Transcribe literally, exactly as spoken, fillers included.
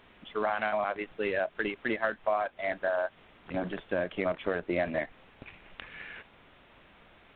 Toronto, obviously uh, pretty pretty hard fought, and uh, you know just uh, came up short at the end there.